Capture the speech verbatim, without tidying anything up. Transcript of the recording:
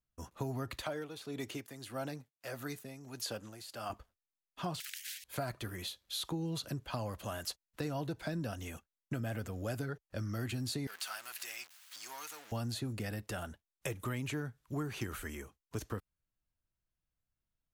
who work tirelessly to keep things running, everything would suddenly stop. Hospitals, factories, schools, and power plants, they all depend on you. No matter the weather, emergency, or time of day, you're the ones who get it done. At Grainger, we're here for you with